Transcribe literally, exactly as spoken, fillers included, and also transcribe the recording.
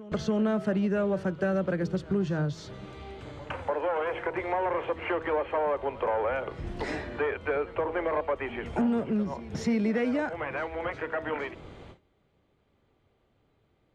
Persona ferida o afectada per aquestes pluges? Perdó, és que tinc mala recepció aquí a la sala de control, eh? De, de, torni'm a repetir, sisplau. No, no. Sí, li deia... Un moment, eh? Un moment que canvio el línia.